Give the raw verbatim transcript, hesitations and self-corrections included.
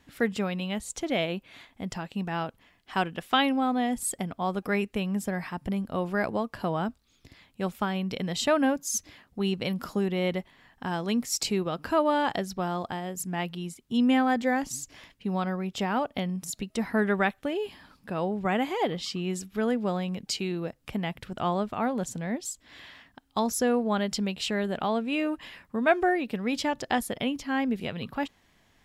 for joining us today and talking about how to define wellness and all the great things that are happening over at Wellcoa. You'll find in the show notes, we've included uh, links to Wellcoa as well as Maggie's email address. If you want to reach out and speak to her directly, go right ahead. She's really willing to connect with all of our listeners. Also wanted to make sure that all of you remember you can reach out to us at any time if you have any questions.